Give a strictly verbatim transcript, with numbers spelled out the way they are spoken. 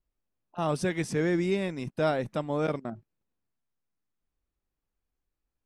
Ah, o sea que se ve bien y está, está moderna.